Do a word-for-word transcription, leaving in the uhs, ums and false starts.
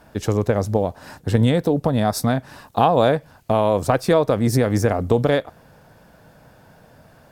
čo to teraz bola. Takže nie je to úplne jasné, ale uh, zatiaľ tá vízia vyzerá dobre.